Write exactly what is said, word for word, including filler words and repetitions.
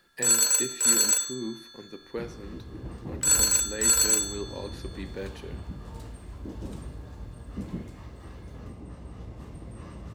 And if you improve on the present, what comes later will also be better.